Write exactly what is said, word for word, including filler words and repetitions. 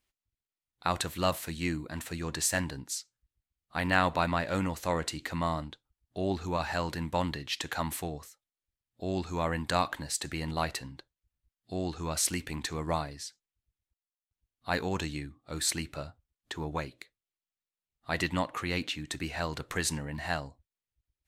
Out of love for you and for your descendants, I now by my own authority command all who are held in bondage to come forth, all who are in darkness to be enlightened, all who are sleeping to arise. I order you, O sleeper, to awake. I did not create you to be held a prisoner in hell.